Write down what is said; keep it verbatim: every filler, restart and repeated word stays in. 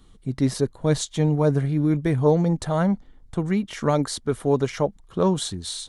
It is a question whether he will be home in time to reach Rugg's before the shop closes.